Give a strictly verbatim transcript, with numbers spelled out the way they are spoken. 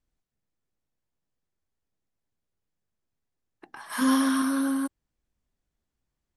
は